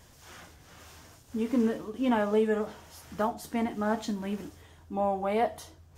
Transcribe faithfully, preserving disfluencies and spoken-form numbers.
You can, you know, leave it, don't spin it much and leave it more wet.